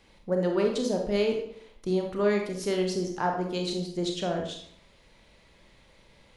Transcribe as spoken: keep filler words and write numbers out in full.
When the wages are paid, the employer considers his obligations discharged.